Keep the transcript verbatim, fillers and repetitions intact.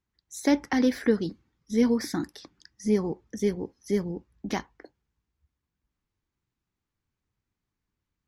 sept allée Fleury, zéro cinq, zéro zéro zéro Gap